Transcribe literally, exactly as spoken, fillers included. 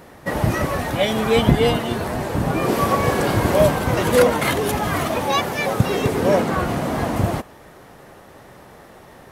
Vieni, vieni, vieni. Oh, oh.